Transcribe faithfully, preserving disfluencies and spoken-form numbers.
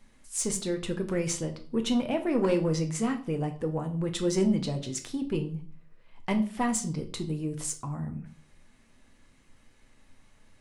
Sister took a bracelet, which in every way was exactly like the one which was in the judge's keeping, and fastened it to the youth's arm.